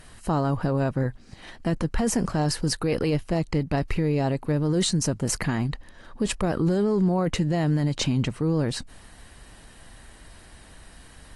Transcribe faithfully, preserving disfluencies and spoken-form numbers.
follow, however, that the peasant class was greatly affected by periodic revolutions of this kind, which brought little more to them than a change of rulers.